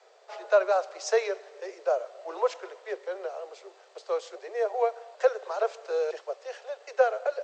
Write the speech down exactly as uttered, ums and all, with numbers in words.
للدرجة في سير الإدارة. والمشكل الكبير كان على مستوى السودانية هو قلة معرفة الشيخ بطيخ للإدارة.